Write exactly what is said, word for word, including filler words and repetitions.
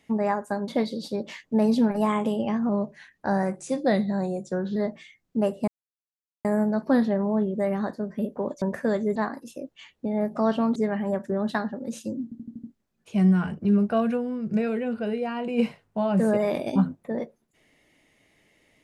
的要增，确实是没什么压力，然后呃，基本上也就是每天嗯浑水摸鱼的，然后就可以过全课就这样一些，因为高中基本上也不用上什么心。天呐，你们高中没有任何的压力，我好羡慕对啊。对。